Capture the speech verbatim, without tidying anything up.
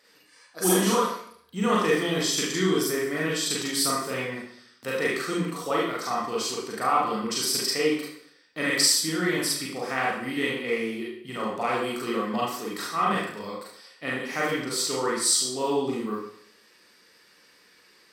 Well, you know, you know what they've managed to do is they've managed to do something that they couldn't quite accomplish with The Goblin, which is to take an experience people had reading a, you know, bi-weekly or monthly comic book and having the story slowly re-